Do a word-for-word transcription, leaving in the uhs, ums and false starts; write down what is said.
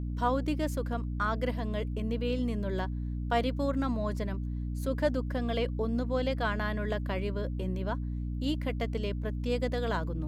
ഭൗതികസുഖം ആഗ്രഹങ്ങൾ എന്നിവയിൽനിന്നുള്ള പരിപൂർണ്ണ മോചനം സുഖദുഃഖങ്ങളെ ഒന്നുപോലെ കാണാനുള്ള കഴിവ് എന്നിവ ഈ ഘട്ടത്തിലെ പ്രത്യേകതകളാകുന്നു.